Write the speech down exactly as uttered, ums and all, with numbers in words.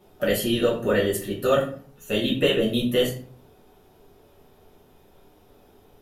presidido por el escritor Felipe Benítez